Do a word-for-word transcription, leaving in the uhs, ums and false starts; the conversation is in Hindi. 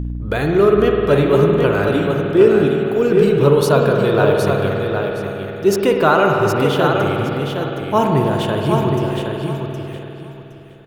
बैंगलोर में परिवहन प्रणाली बिल्कुल भी भरोसा करने लायक नहीं है, जिसके कारण हमेशा देरी और निराशा ही होती है।